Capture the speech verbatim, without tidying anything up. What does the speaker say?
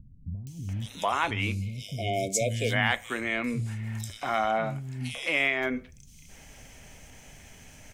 Body, uh, that's an acronym, uh, and